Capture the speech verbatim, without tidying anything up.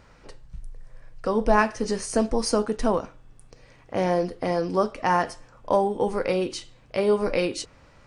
Go back to just simple SOHCAHTOA and, and look at O over H, A over H.